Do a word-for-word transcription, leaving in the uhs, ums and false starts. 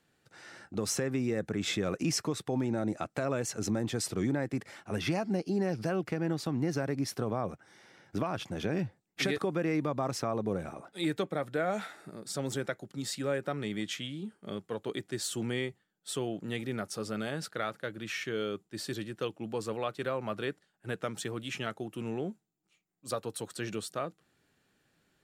Do Seville prišiel Isco spomínaný a Telles z Manchesteru United, ale žiadne iné veľké meno som nezaregistroval. Zvláštne, že? Všetko je, berie iba Barca alebo Real. Je to pravda. Samozřejmě ta kupní síla je tam největší, proto i ty sumy jsou někdy nadsazené. Zkrátka, když ty si ředitel klubu a zavolá ti Real Madrid, hned tam přihodíš nějakou tu nulu za to, co chceš dostat.